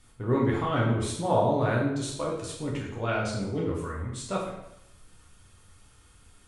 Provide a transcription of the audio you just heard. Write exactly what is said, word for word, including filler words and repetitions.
The room behind was small and, despite the splintered glass in the window frame, stuffy.